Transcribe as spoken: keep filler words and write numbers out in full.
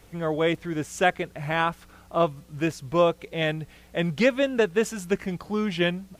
our way through the second half of this book, and and given that this is the conclusion